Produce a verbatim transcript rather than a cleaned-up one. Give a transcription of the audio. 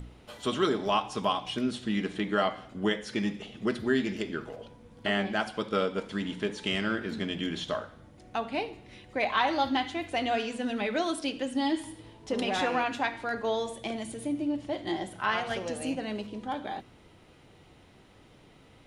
So it's really lots of options for you to figure out what's gonna, what's, where you're gonna hit your goal. And that's what the, the three D Fit Scanner is gonna do to start. Okay, great. I love metrics. I know I use them in my real estate business to make right. sure we're on track for our goals. And it's the same thing with fitness. I Absolutely. like to see that I'm making progress.